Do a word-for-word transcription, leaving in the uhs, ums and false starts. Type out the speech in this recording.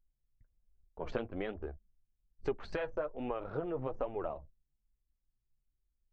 Constantemente se processa uma renovação moral.